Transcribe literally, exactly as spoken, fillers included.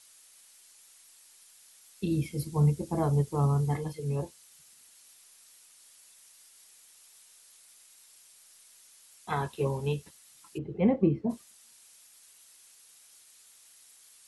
Y se supone que para dónde te va a mandar la señora. Ah, qué bonito. ¿Y tú tienes visa?